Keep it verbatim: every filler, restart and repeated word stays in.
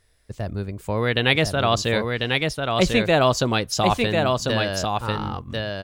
with that moving forward. And I guess that, that also forward. And I guess that also I think that also might soften I think that also the, might soften um, the